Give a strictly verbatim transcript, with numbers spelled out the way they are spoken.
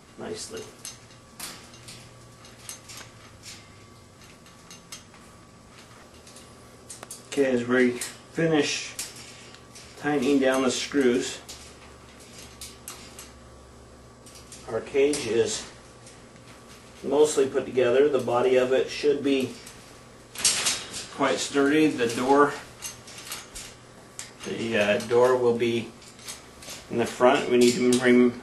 nicely. Okay, as we finish tightening down the screws, our cage is mostly put together. The body of it should be quite sturdy. The door, the uh, door will be in the front. We need to rem